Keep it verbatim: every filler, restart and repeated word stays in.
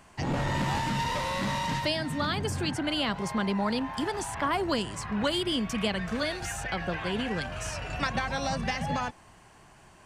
Fans lined the streets of Minneapolis Monday morning, even the skyways, waiting to get a glimpse of the Lady Lynx. My daughter loves basketball.